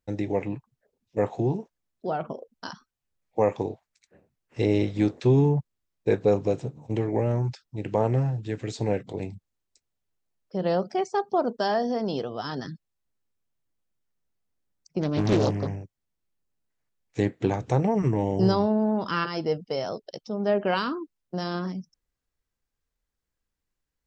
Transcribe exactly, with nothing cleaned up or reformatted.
Andy Warhol. Warhol. Warhol. Ah. Warhol. Eh, U two, The Velvet Underground, Nirvana, Jefferson Airplane. Creo que esa portada es de Nirvana. Si no me equivoco. Mm, ¿de plátano? No. No, ay, The Velvet Underground. No.